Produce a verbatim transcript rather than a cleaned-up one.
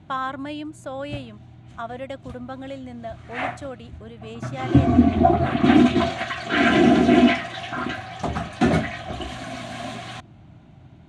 പാർമയും സോയയും അവരുടെ കുടുംബങ്ങളിൽ നിന്ന് ഒളിച്ചോടി ഒരു വേശ്യാലയത്തിൽ